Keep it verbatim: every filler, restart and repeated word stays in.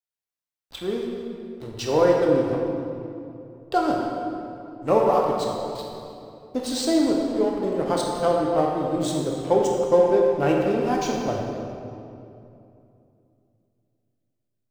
Three, enjoy the meal. Done. No rocket science. It's the same with reopening your hospitality property using the post COVID nineteen action plan.